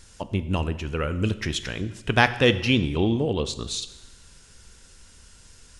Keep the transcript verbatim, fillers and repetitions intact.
not need knowledge of their own military strength to back their genial lawlessness.